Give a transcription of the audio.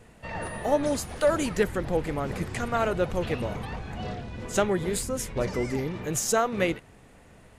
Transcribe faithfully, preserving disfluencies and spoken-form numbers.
Almost thirty different Pokemon could come out of the Pokeball. Some were useless, like Goldeen, and some made